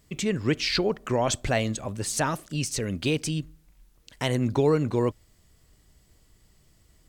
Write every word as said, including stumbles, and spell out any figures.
nutrient-rich short grass plains of the southeast Serengeti and in Ngorongoro